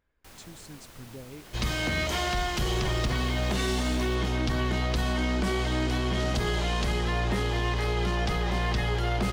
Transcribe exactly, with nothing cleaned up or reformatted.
Two cents per day.